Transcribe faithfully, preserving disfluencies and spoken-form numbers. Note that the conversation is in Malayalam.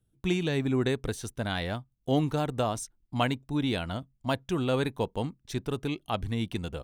'റിപ്ലി ലൈവിലൂടെ' പ്രശസ്തനായ ഓങ്കാർ ദാസ് മണിക്പുരിയാണ് മറ്റുള്ളവര്ക്കൊപ്പം ചിത്രത്തിൽ അഭിനയിക്കുന്നത്.